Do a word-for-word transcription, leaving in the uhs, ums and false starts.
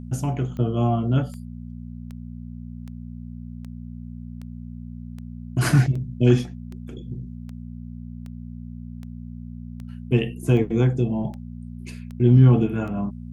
cent quatre-vingt-neuf. Oui, oui, c'est exactement le mur de Berlin.